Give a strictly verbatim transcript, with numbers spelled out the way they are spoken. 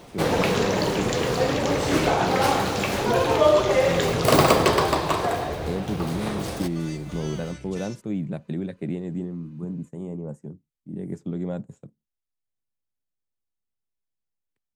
Encuentro también que no dura tampoco tanto y las películas que tiene tienen buen diseño de animación. Diría que eso es lo que más destaca.